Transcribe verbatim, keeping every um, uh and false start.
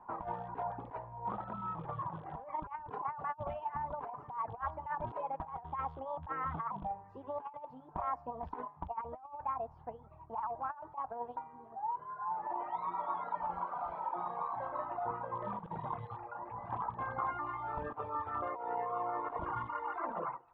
See the energy passed in the street. Yeah, I know that it's free. Yeah, I want to believe.